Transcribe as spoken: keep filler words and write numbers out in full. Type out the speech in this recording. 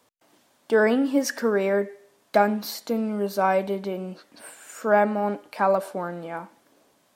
During his career, Dunston resided in Fremont, California.